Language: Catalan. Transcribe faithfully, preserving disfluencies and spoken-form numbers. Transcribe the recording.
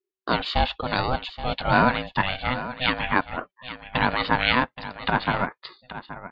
Els seus coneguts ho trobaven intel·ligent i amigable, però més aviat reservat.